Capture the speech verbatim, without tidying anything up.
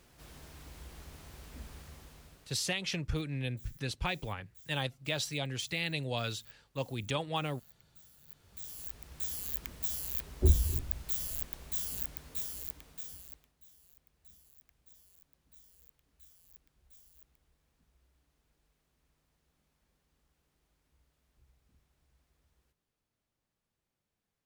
to sanction Putin in this pipeline. And I guess the understanding was, look, we don't want to